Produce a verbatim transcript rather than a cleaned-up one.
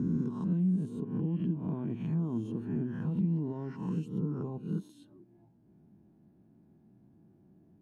design is supported by accounts of him cutting large crystal goblets.